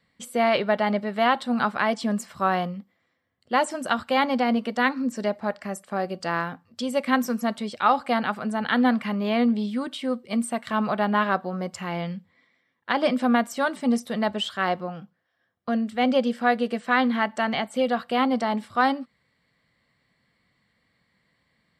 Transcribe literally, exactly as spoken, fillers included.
sehr über deine Bewertung auf iTunes freuen. Lass uns auch gerne deine Gedanken zu der Podcast-Folge da. Diese kannst du uns natürlich auch gern auf unseren anderen Kanälen wie YouTube, Instagram oder Narabo mitteilen. Alle Informationen findest du in der Beschreibung. Und wenn dir die Folge gefallen hat, dann erzähl doch gerne deinen Freunden